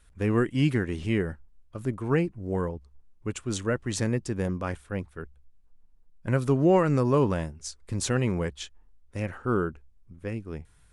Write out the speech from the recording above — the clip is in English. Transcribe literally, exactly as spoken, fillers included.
They were eager to hear of the great world which was represented to them by Frankfurt, and of the war in the lowlands, concerning which they had heard vaguely.